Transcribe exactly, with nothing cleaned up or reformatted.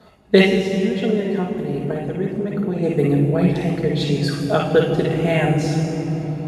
This is usually accompanied by the rhythmic waving of white handkerchiefs with uplifted hands.